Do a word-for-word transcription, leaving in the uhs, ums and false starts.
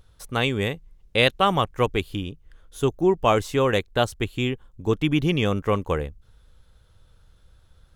স্নায়ুৱে এটা মাত্ৰ পেশী, চকুৰ পাৰ্শ্বীয় ৰেক্টাছ পেশীৰ গতিবিধি নিয়ন্ত্ৰণ কৰে।